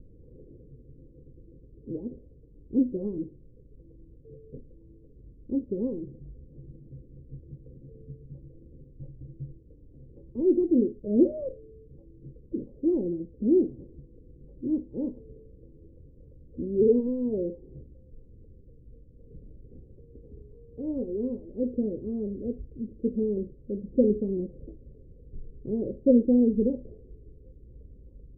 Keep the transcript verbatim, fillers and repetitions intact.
What? I'm gone. I'm gone. I was up in the air? Oh my god. Not up. Wow. Oh wow. Okay, um, let's Japan. It's the semifinals. Alright, semifinals it up.